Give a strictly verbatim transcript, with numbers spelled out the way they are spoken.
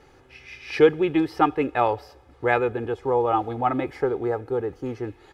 Should we do something else rather than just roll it on? We want to make sure that we have good adhesion.